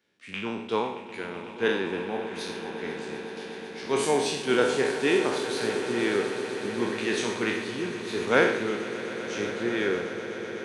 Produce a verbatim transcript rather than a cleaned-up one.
depuis longtemps qu'un tel événement puisse être organisé. Je ressens aussi de la fierté parce que ça a été une mobilisation collective. C'est vrai que j'ai été